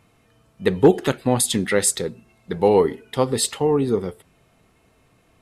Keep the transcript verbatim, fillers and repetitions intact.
The book that most interested the boy told the stories of the